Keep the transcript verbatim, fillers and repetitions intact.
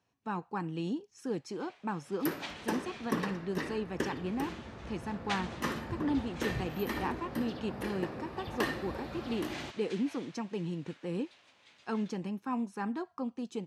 vào quản lý, sửa chữa, bảo dưỡng, giám sát vận hành đường dây và trạm biến áp. Thời gian qua, các đơn vị truyền tải điện đã phát huy kịp thời các tác dụng của các thiết bị để ứng dụng trong tình hình thực tế. Ông Trần Thanh Phong, Giám đốc Công ty Truyền